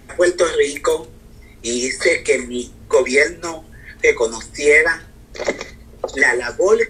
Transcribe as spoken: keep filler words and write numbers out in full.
Puerto Rico y hice que mi gobierno reconociera la labor